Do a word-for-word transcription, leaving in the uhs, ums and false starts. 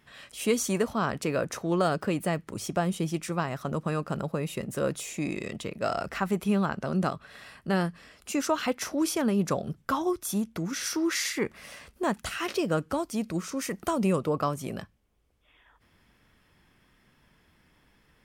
学习的话，这个除了可以在补习班学习之外，很多朋友可能会选择去这个咖啡厅啊等等。那据说还出现了一种高级读书室，那它这个高级读书室到底有多高级呢？